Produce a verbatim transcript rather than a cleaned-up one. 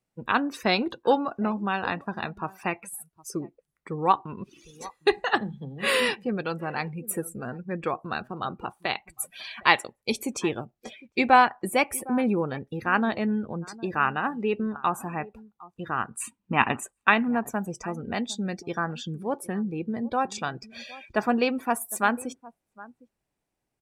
anfängt, um nochmal einfach ein paar Facts zu droppen. Mhm. Wir mit unseren Anglizismen, wir droppen einfach mal ein paar Facts. Also, ich zitiere. Über sechs Millionen IranerInnen und Iraner leben außerhalb Irans. Mehr als hundertzwanzigtausend Menschen mit iranischen Wurzeln leben in Deutschland. Davon leben fast zwanzig